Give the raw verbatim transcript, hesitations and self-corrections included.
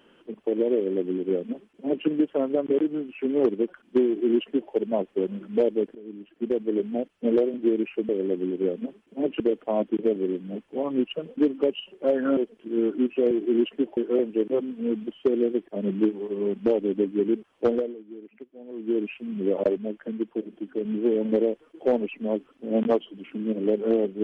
noktalara olabilir yani. Ama çünkü seneden beri biz düşünüyorduk. Bu ilişki kurmak yani. Buradaki ilişkide bulunmak nelerin görüşü de olabilir yani. Onun için de tatilde bulunmak. Onun için birkaç ay, evet, üç ay ilişki önceden biz söyledik. Hani bu Bağdat'a gelip onlarla görüştük. Onları görüşümüzü almak, kendi politikamızı onlara konuşmak, onlar nasıl düşünüyorlar, eğer